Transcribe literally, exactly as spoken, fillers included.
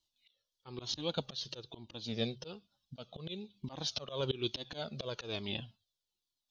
Amb la seva capacitat com presidenta, Bakunin va restaurar la biblioteca de l'Acadèmia.